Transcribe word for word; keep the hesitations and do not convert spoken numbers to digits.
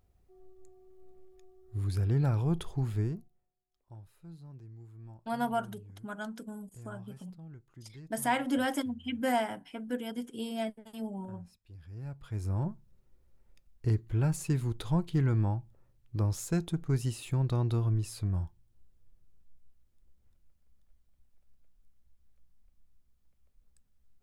Vous allez la retrouver en faisant des mouvements وانا برضو كنت harmonieux مرنت كونغ et فو en قبل كده. restant le plus بس عارف détendu دلوقتي انا possible. بحب بحب رياضة ايه يعني و... Inspirez à présent et placez-vous tranquillement dans cette position d'endormissement.